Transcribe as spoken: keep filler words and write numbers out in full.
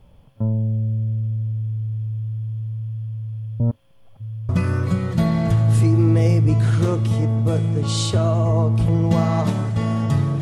Feet may be crooked, but they sure can walk.